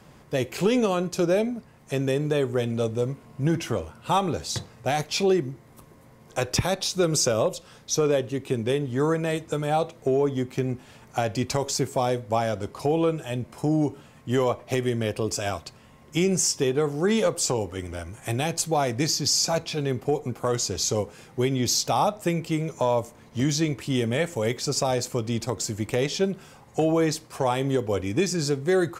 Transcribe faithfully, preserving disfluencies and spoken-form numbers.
They cling on to them and then they render them neutral, harmless. They actually attach themselves so that you can then urinate them out, or you can uh, detoxify via the colon and poo your heavy metals out instead of reabsorbing them. And that's why this is such an important process. So when you start thinking of using P M F or exercise for detoxification, always prime your body. This is a very